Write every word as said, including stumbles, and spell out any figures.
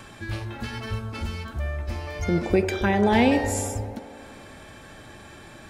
Some quick highlights.